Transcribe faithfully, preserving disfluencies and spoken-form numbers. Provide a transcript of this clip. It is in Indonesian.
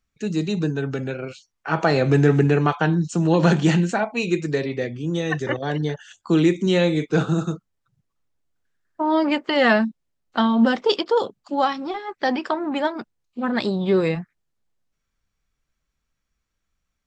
Itu jadi bener-bener apa ya, bener-bener makan semua bagian sapi gitu dari dagingnya, jeroannya, kulitnya gitu. Oh gitu ya. Oh, berarti itu kuahnya tadi kamu bilang warna hijau ya?